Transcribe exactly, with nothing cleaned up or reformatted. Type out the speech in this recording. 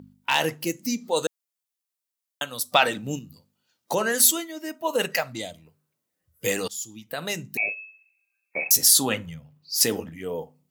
arquetipo de humanos para el mundo, con el sueño de poder cambiarlo. Pero súbitamente, ese sueño se volvió